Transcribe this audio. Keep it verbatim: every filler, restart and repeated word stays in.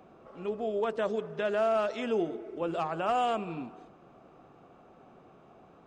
نبوته الدلائل والأعلام